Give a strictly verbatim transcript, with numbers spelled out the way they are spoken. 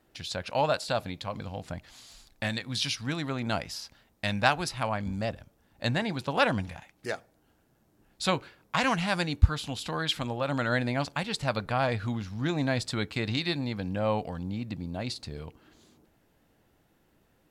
intersection, all that stuff. And he taught me the whole thing. And it was just really, really nice. And that was how I met him. And then he was the Letterman guy. Yeah. So I don't have any personal stories from the Letterman or anything else. I just have a guy who was really nice to a kid he didn't even know or need to be nice to.